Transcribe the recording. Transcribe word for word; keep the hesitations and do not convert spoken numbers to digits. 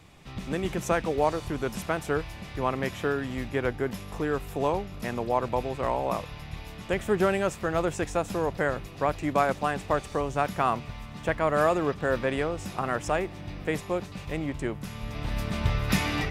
And then you can cycle water through the dispenser. You want to make sure you get a good clear flow and the water bubbles are all out. Thanks for joining us for another successful repair brought to you by Appliance Parts Pros dot com. Check out our other repair videos on our site, Facebook, and YouTube.